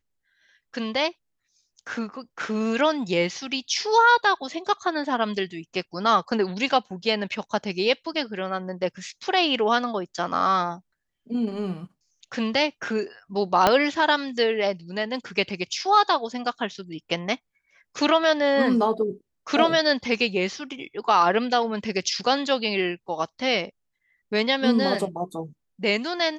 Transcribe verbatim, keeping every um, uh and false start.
근데 그, 그런 예술이 추하다고 생각하는 사람들도 있겠구나. 근데 우리가 보기에는 벽화 되게 예쁘게 그려놨는데 그 스프레이로 하는 거 있잖아. 응, 응. 근데 그, 뭐, 마을 사람들의 눈에는 그게 되게 추하다고 생각할 수도 있겠네? 그러면은, 음, 나도, 어, 그러면은 되게 예술가 아름다우면 되게 주관적일 것 같아. 음, 맞아, 왜냐면은 맞아. 내 눈엔